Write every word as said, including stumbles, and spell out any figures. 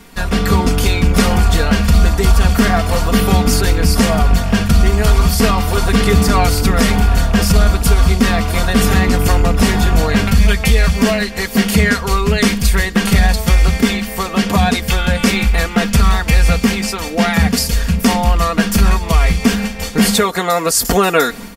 And the cocaine goes young, the daytime crap of the folk singer slum. He hung himself with a guitar string, a slab of turkey neck, and it's hanging from a pigeon wing. But get right if you can't relate. Trade the cash for the beef, for the body, for the hate. And my time is a piece of wax falling on a termite that's choking on the splinter.